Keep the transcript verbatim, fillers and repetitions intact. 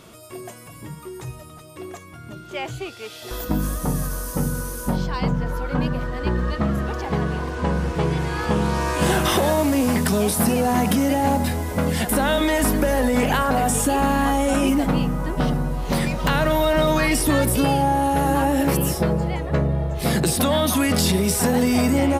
जय श्री कृष्ण। शायद रसोड़े में गहना ने गूगल मेप्स पर चढ़ा दिया। Hold me close till I get up. Time is barely on our side. I don't wanna waste what's left. The storms we chase are leading.